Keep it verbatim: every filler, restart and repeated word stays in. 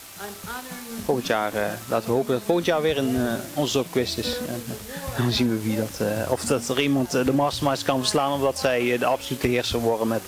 Volgend jaar, uh, laten we hopen dat volgend jaar weer een uh, onze quiz is. En uh, dan zien we wie dat, uh, of dat er iemand uh, de Masterminds kan verslaan, omdat zij uh, de absolute heerser worden met